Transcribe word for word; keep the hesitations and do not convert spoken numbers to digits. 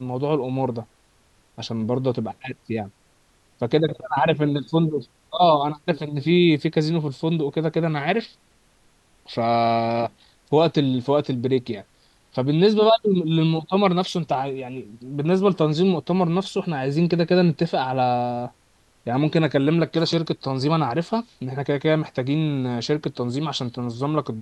موضوع الامور ده، عشان برضه تبقى عارف يعني. فكده كده انا عارف ان الفندق، اه انا عارف ان في في كازينو في الفندق، وكده كده انا عارف. ف في وقت ال... في وقت البريك يعني. فبالنسبه بقى لل- للمؤتمر نفسه، انت عاي- يعني بالنسبه لتنظيم المؤتمر نفسه، احنا عايزين كده كده نتفق على، يعني ممكن اكلم لك كده شركه تنظيم انا عارفها، ان احنا كده كده محتاجين شركه تنظيم عشان تنظم لك